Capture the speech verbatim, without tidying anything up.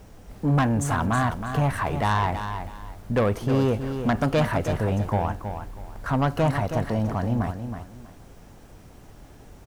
มันสามารถแก้ไขได้โดยที่มันต้องแก้ไขจากตัวเองก่อนคำว่าแก้ไขจากตัวเองก่อนนี่หมาย